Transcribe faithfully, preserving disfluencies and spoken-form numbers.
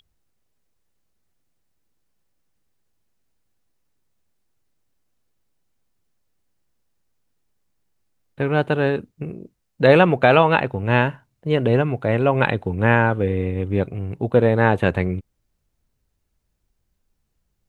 Thực ra ta thấy đấy là một cái lo ngại của Nga. Tất nhiên đấy là một cái lo ngại của Nga về việc Ukraine trở thành